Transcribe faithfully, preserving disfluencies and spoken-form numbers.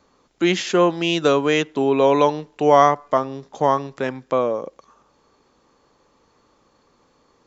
please show me the way to Loyang Tua Pek Kong Temple